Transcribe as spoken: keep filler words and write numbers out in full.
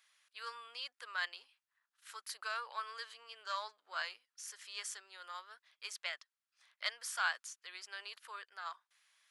You will need the money, for to go on living in the old way, Sofia Semyonova, is bad. And besides, there is no need for it now.